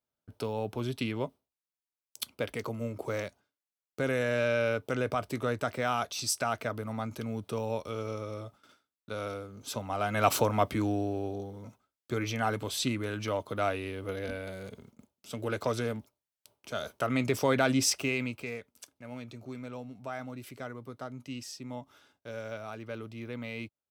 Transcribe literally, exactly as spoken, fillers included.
positivo, perché comunque per, per le particolarità che ha ci sta che abbiano mantenuto eh, eh, insomma la, nella forma più, più originale possibile il gioco, dai, perché sono quelle cose, cioè, talmente fuori dagli schemi che nel momento in cui me lo vai a modificare proprio tantissimo eh, a livello di remake